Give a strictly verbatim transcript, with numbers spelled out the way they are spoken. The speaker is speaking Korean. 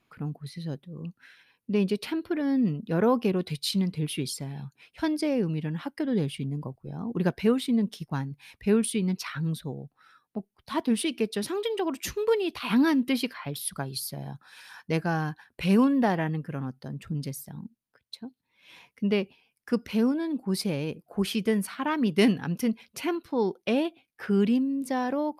그런 곳에서도. 근데 인제 참풀은 여러 개로 대치는 될 수 있어요. 현재의 의미로는 학교도 될 수 있는 거고요. 우리가 배울 수 있는 기관, 배울 수 있는 장소 뭐 다 될 수 있겠죠. 상징적으로 충분히 다양한 뜻이 갈 수가 있어요. 내가 배운다라는 그런 어떤 존재성. 그쵸? 근데 그 배우는 곳에 곳이든 사람이든 아무튼 템플의 그림자로